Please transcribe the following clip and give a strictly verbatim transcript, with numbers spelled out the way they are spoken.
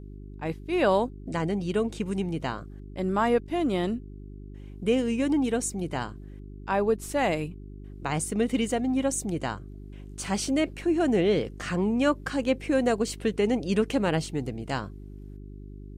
I feel 나는 이런 기분입니다. In my opinion 내 의견은 이렇습니다. I would say 말씀을 드리자면 이렇습니다. 자신의 표현을 강력하게 표현하고 싶을 때는 이렇게 말하시면 됩니다.